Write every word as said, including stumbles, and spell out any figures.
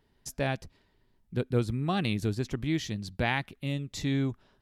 that th- those monies, those distributions back into